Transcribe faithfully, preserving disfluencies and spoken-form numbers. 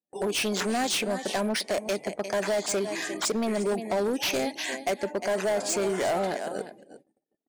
очень значимо, потому что это показатель семейного благополучия, это показатель